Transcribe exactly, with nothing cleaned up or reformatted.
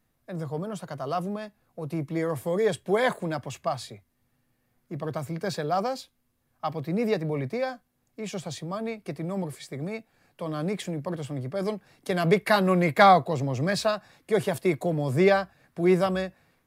ενδεχομένως θα καταλάβουμε ότι οι πληροφορίες που έχουν αποσπάσει οι πρωταθλητές Ελλάδας από την ίδια την πολιτεία ίσως θα σημάνει και την όμορφη στιγμή το να ανοίξουν οι πόρτες των γηπέδων και να μπει κανονικά ο κόσμος μέσα και όχι αυτή η κωμωδία που είδαμε